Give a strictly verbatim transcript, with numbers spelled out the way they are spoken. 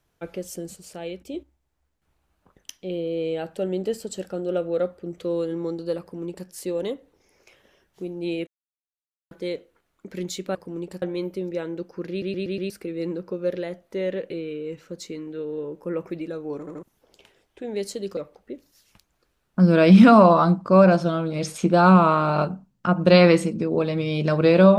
Markets and Society e attualmente sto cercando lavoro appunto nel mondo della comunicazione, quindi principalmente comunicazione inviando curriculum, scrivendo cover letter e facendo colloqui di lavoro, no? Tu invece di cosa ti occupi? Allora, io ancora sono all'università, a breve, se Dio vuole, mi laureerò